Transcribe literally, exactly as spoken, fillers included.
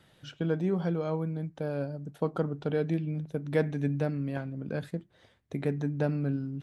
المشكلة دي، وحلو أوي إن أنت بتفكر بالطريقة دي، إن أنت تجدد الدم يعني من الآخر، تجدد دم